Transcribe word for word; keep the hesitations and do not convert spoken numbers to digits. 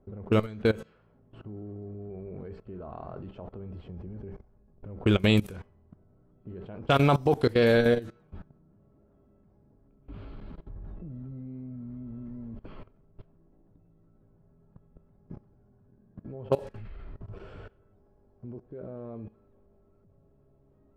tranquillamente su eschi da diciotto venti centimetri, tranquillamente. C'ha una bocca che non lo so, una bocca